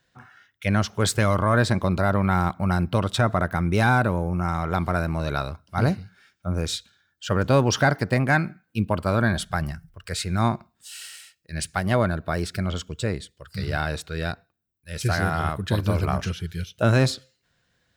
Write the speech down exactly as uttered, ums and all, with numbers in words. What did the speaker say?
que no os cueste horrores encontrar una, una antorcha para cambiar o una lámpara de modelado, ¿vale? Uh-huh. Entonces, sobre todo buscar que tengan importador en España, porque si no, en España o en el país que nos escuchéis, porque uh-huh. ya esto ya está sí, sí, por todos lados. Muchos sitios. Entonces,